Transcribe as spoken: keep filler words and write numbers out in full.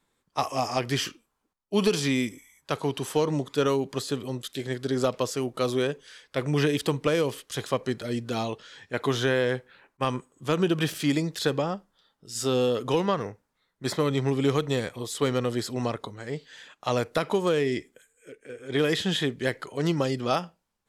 A, a, a když udrží takovou tu formu, kterou prostě on v těch některých zápasech ukazuje, tak může i v tom playoff překvapit a jít dál. Jakože mám velmi dobrý feeling třeba z golmanu. My jsme o nich mluvili hodně, o Swaymanovi s Ullmarkom, hej? Ale takovej relationship, jak oni mají dva,